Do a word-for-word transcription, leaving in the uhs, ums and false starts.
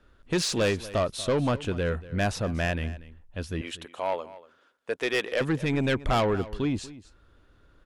His slaves thought so much of their Massa Manning, as they used to call him, that they did everything in their power to please.